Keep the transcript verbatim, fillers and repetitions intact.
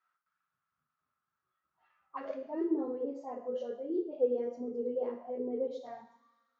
اخیرا نامۀ سرگشاده‌ای به هیئت مدیره اپل نوشتند.